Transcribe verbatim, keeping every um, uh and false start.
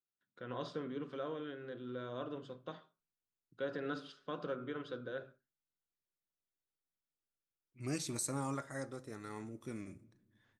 كانوا اصلا بيقولوا في الاول ان الارض مسطحه، وكانت الناس فتره كبيره مصدقاها. ماشي، بس انا هقول لك حاجه دلوقتي، يعني هو ممكن